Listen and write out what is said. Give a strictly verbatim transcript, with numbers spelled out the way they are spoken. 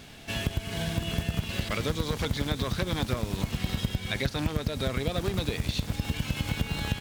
Per a tots els afeccionats al heavy metal, aquesta novetat arribada avui mateix.